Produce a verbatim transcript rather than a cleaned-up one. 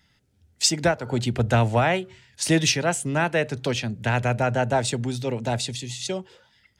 всегда такой, типа, давай, в следующий раз надо это точно. Да-да-да-да-да, все будет здорово. Да, все-все-все.